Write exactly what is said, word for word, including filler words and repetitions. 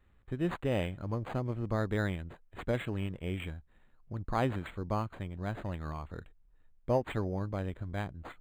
To this day, among some of the barbarians, especially in Asia, when prizes for boxing and wrestling are offered, belts are worn by the combatants